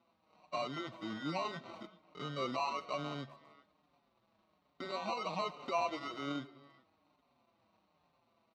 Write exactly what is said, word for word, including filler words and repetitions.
Lunch in the night, I mean, you know, how, how sad it is